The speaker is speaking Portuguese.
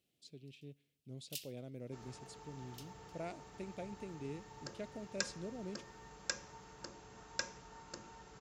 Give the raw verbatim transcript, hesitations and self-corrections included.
se a gente não se apoiar na melhor evidência disponível para tentar entender o que acontece normalmente